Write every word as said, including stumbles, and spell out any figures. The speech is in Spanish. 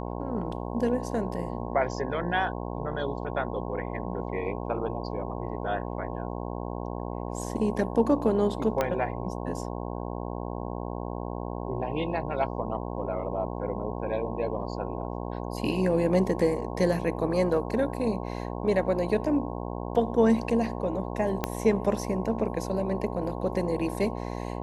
Mm, interesante. Barcelona no me gusta tanto, por ejemplo, que es tal vez la ciudad más visitada de España. Sí, tampoco Y conozco, pues pero las, dices. las islas no las conozco, la verdad, pero me gustaría algún día conocerlas. Sí, obviamente te, te las recomiendo. Creo que, mira, bueno, yo tampoco es que las conozca al cien por ciento porque solamente conozco Tenerife,